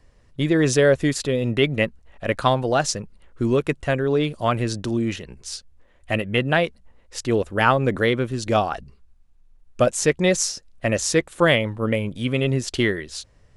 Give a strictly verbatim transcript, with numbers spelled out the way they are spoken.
Neither is Zarathustra indignant at a convalescent who looketh tenderly on his delusions, and at midnight stealeth round the grave of his God. But sickness and a sick frame remain even in his tears,